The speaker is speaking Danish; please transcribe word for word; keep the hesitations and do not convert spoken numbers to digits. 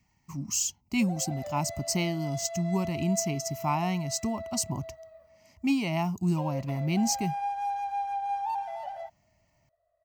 hus. Det er huset med græs på taget og stuer, der indtages til fejring af stort og småt. Mie er, udover at være menneske,